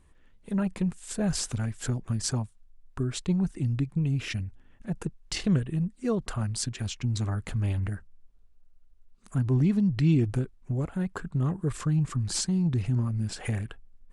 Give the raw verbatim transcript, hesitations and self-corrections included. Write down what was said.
and I confess that I felt myself bursting with indignation at the timid and ill-timed suggestions of our commander. I believe indeed that what I could not refrain from saying to him on this head